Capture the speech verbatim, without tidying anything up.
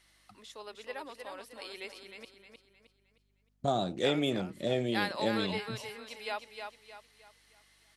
yapmış olabilir ama sonrasında iyileşilmiş. Ha eminim, eminim, yani o eminim. Böyle bizim gibi yap, yap, yap.